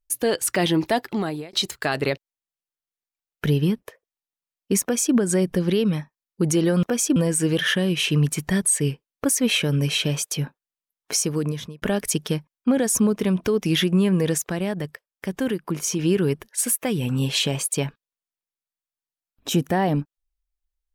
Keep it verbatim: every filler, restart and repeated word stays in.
скажем так, маячит в кадре. Привет. И спасибо за это время, уделён спасибо завершающей медитации, посвященной счастью. В сегодняшней практике мы рассмотрим тот ежедневный распорядок, который культивирует состояние счастья. Читаем